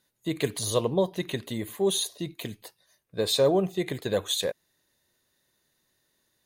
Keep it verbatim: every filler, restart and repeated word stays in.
Tikkelt tzelmeḍ, tikkelt yeffus, tikkelt d asawen, tikkelt d akessar.